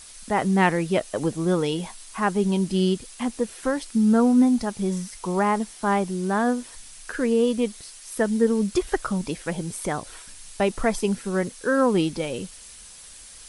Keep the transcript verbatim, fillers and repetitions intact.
that matter yet with Lily, having indeed, at the first moment of his gratified love, created some little difficulty for himself by pressing for an early day,